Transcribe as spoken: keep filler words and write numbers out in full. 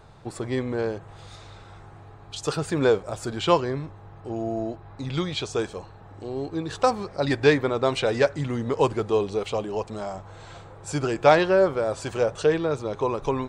מושגים שצריך לשים לב. הסוד ישורים הוא עילוי של ספר. הוא נכתב על ידי בן אדם שהיה עילוי מאוד גדול, זה אפשר לראות מהסדרי תיירה והספרי התחילס והכל, הכל